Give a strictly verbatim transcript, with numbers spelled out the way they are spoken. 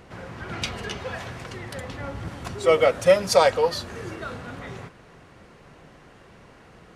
So I've got ten cycles.